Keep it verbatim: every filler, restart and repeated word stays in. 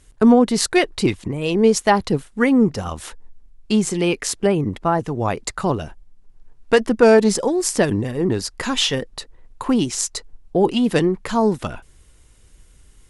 A more descriptive name is that of ringdove, easily explained by the white collar. But the bird is also known as cushat, queast, or even culver.